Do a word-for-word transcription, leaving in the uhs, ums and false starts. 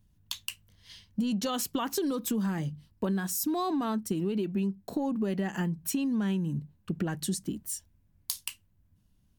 The Jos Plateau no too high, but na small mountain wey dey bring cold weather and tin mining to Plateau State.